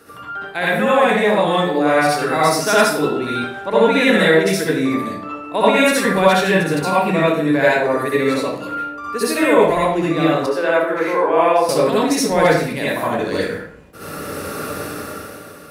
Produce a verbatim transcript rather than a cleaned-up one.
I have no idea how long it will last or how successful it will be, but I'll be in there at least for the evening. I'll be answering questions and talking about the new Badwater videos upload. This video will probably be unlisted after a short while, so don't be surprised if you can't find it later.